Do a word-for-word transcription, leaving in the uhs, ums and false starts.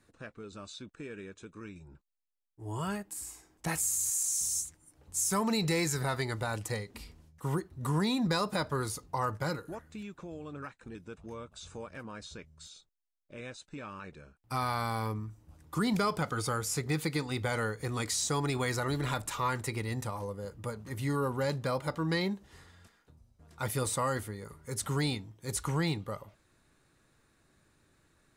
peppers are superior to green. What? That's so many days of having a bad take. Gr green bell peppers are better. What do you call an arachnid that works for M I six? A S P I D A. Um, green bell peppers are significantly better in like so many ways. I don't even have time to get into all of it. But if you're a red bell pepper main, I feel sorry for you. It's green. It's green, bro.